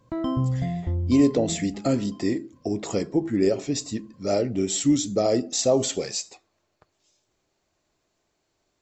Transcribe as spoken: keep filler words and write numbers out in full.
Il est ensuite invité au très populaire festival de South by Southwest.